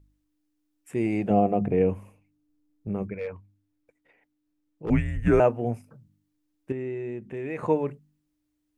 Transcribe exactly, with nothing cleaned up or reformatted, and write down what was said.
Sí, no, no creo, no creo. Uy, ya, pues, te, te dejo porque